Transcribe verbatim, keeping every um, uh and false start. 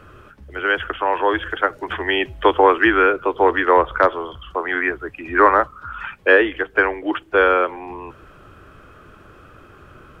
a més a més que són els olis que s'han consumit tota la vida, tota la vida a les cases, a les famílies d'aquí a Girona, eh, i que tenen un gust eh,